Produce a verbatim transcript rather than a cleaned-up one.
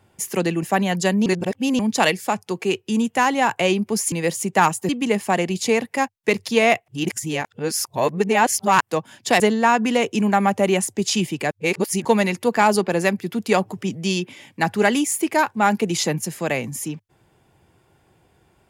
ministro dell'Ulfania Gianni Barbini annunciare il fatto che in Italia è impossibile università possibile fare ricerca per chi è cioè esellabile in una materia specifica, e così come nel tuo caso per esempio tu ti occupi di naturalistica ma anche di scienze forensi.